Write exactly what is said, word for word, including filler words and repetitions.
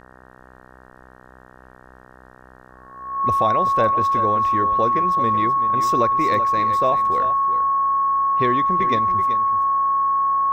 The final step is to go into your plugins menu and select the X A I M software. Here you can begin configuring